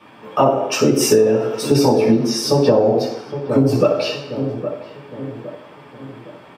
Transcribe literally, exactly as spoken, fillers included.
A. Schweitzer, soixante-huit, cent quarante, Kunzbach.